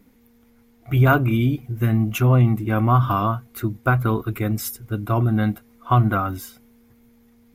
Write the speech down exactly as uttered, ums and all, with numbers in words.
Biaggi then joined Yamaha to battle against the dominant Hondas.